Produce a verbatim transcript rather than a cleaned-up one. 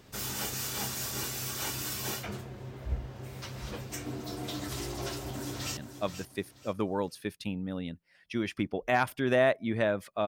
Of the of the world's fifteen million Jewish people. After that, you have uh,